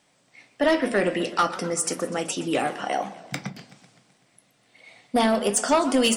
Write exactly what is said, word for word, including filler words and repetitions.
But I prefer to be optimistic with my T B R pile. Now, it's called Dewey's